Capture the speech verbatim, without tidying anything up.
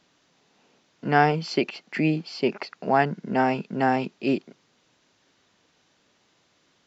nine six three six one nine nine eight